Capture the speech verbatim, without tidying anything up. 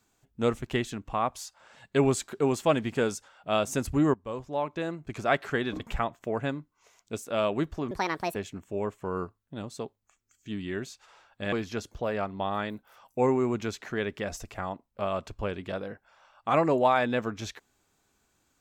notification pops. It was it was funny because uh, since we were both logged in, because I created an account for him. This, uh, we pl- played on PlayStation four for you know so few years, and always just play on mine, or we would just create a guest account uh, to play together. I don't know why I never just